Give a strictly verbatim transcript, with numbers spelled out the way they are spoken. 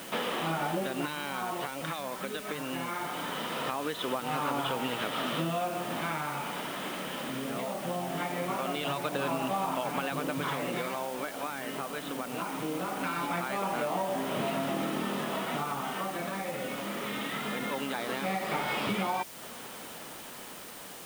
ด้านหน้าทางเข้าก็จะเป็นท้าวเวสสุวรรณครับท่านผู้ชมนี่ครับตอนนี้เราก็เดินออกมาแล้วก็ท่านผู้ชมเดี๋ยวเราแวะไหว้ท้าวเวสสุวรรณไปก่อนนะเป็นองค์ใหญ่แล้ว